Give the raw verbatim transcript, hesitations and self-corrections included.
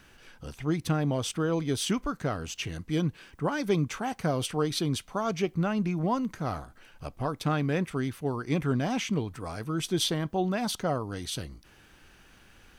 A three-time Australia Supercars champion, driving Trackhouse Racing's Project ninety-one car, a part-time entry for international drivers to sample NASCAR racing.